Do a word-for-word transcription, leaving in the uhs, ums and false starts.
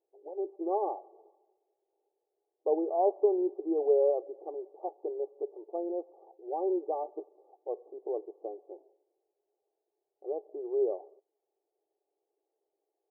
but when it's not. But we also need to be aware of becoming pessimistic complainers, whiny gossips, or people of dissension. And let's be real.